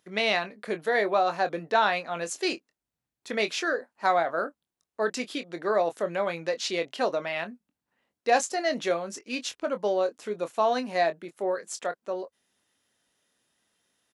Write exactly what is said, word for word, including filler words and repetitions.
man could very well have been dying on his feet. To make sure, however, or to keep the girl from knowing that she had killed a man, Destin and Jones each put a bullet through the falling head before it struck the